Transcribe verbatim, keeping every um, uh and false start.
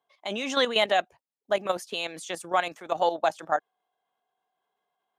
And usually we end up, like most teams, just running through the whole western part.